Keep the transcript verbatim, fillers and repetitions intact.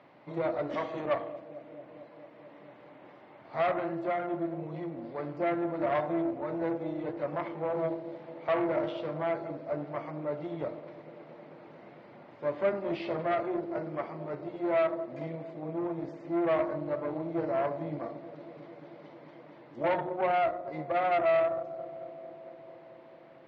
هي الأخيرة. هذا الجانب المهم والجانب العظيم والذي يتمحور حول الشمائل المحمدية. ففن الشمائل المحمدية من فنون السيرة النبوية العظيمة، وهو عبارة